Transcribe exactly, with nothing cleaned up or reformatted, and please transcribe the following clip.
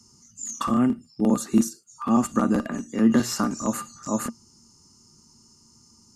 Khan was his half-brother and eldest son of of.